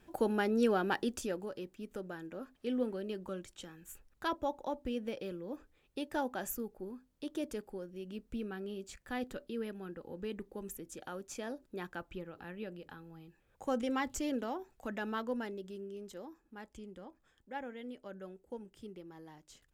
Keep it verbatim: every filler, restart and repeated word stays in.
Kuom manyiwa ma itiyogo e pitho bando iluongo ni gold chance. Kapok opidhe e lowo, ikawo kasuku, ikete kodhi gi pi mang'ich kaeto iwe mondo obed kuom seche auchiel nyaka piero ariyo gi ang'wen. Kodhi matindo koda mago manigi ng'injo matindo dwarore ni odong kuom kinde malach.